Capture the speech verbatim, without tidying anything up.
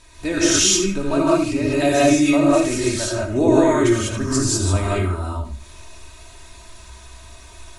There sleep the mighty dead as ye love face, warriors and princes lie around.